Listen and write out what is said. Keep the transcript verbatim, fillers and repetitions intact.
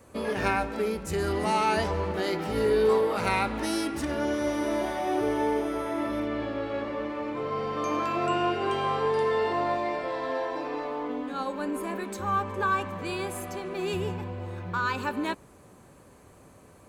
Happy till I make you happy too. No one's ever talked like this to me. I have never